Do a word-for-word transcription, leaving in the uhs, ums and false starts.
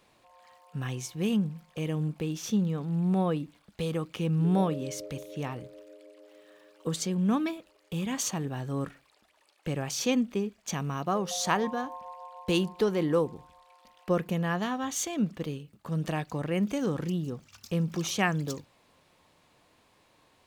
Mais ben era un peixiño moi, pero que moi especial. O seu nome era Salvador, pero a xente chamábao Salva Peito de Lobo, porque nadaba sempre contra a corrente do río, empuxando